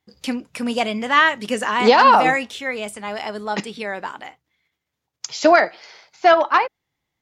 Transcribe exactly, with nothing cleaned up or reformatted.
Can can we get into that? Because I, yeah. I'm very curious and I, I would love to hear about it. Sure. So I